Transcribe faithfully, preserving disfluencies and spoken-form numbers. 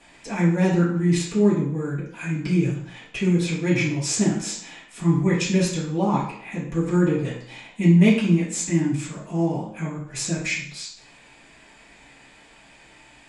I rather restore the word idea to its original sense, from which Mister Locke had perverted it in making it stand for all our perceptions.